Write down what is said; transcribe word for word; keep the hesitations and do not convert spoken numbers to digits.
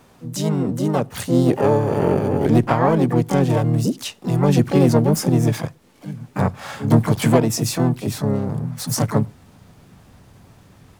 Dean, Dean a pris euh, les paroles, les bruitages et la musique, et moi j'ai pris les ambiances et les effets. Voilà. Donc quand tu vois les sessions qui sont, sont cinquante